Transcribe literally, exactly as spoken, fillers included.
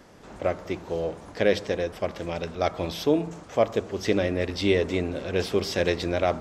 Practic o creștere foarte mare la consum, foarte puțină energie din resurse regenerabile.